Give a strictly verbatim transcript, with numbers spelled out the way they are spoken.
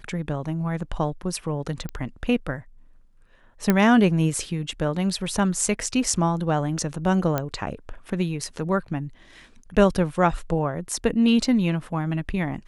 factory building where the pulp was rolled into print paper. Surrounding these huge buildings were some sixty small dwellings of the bungalow type, for the use of the workmen, built of rough boards, but neat and uniform in appearance.